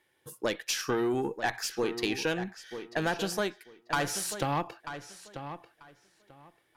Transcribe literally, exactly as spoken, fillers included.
like true like, exploitation. True exploitation and that just like and I stop like, I stop I stop